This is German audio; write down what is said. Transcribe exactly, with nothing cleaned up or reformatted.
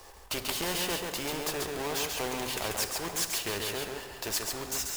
Die Kirche diente ursprünglich als Gutskirche des Guts